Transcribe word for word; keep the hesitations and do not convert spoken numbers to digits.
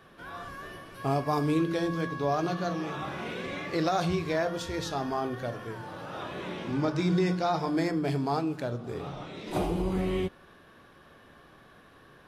आप आमीन कहें तो एक दुआ ना कर लें। इलाही गैब से सामान कर दे, मदीने का हमें मेहमान कर दे।